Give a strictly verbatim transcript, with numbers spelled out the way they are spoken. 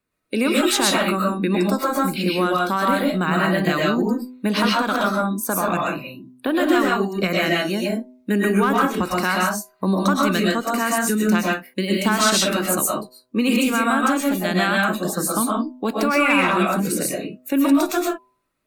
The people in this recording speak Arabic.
اليوم حنشارككم بمقتطف من حوار طارئ مع رنا داوود من الحلقة رقم سبعة وأربعين. رنا داوود إعلامية من رواد البودكاست ومقدمة بودكاست دمتك من إنتاج شبكة صوت. من اهتماماتها الفنانات وقصصهم والتوعية على العنف الأسري. في المقتطف